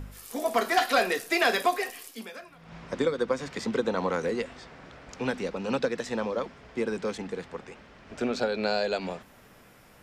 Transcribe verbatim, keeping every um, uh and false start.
Juego partidas clandestinas de póker y me dan una... A ti lo que te pasa es que siempre te enamoras de ellas. Una tía, cuando nota que te has enamorado, pierde todo su interés por ti. Tú no sabes nada del amor.